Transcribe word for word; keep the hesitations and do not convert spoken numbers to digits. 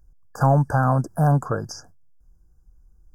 Compound anchorage.